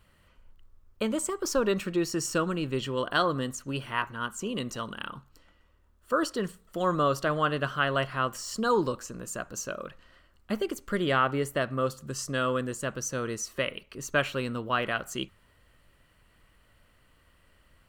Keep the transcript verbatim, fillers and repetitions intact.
And this episode introduces so many visual elements we have not seen until now. First and foremost, I wanted to highlight how the snow looks in this episode. I think it's pretty obvious that most of the snow in this episode is fake, especially in the whiteout sequence.